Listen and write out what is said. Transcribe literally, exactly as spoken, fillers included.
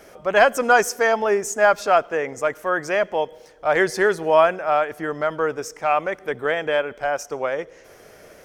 But it had some nice family snapshot things. Like, for example, uh, here's, here's one. Uh, if you remember this comic, the granddad had passed away.